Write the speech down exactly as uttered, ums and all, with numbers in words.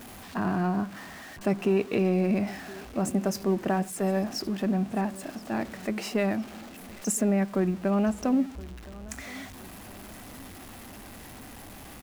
A taky i vlastně ta spolupráce s úřadem práce a tak. Takže to se mi jako líbilo na tom.